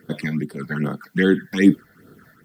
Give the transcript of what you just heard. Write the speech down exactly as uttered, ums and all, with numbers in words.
I can because they're not. They're they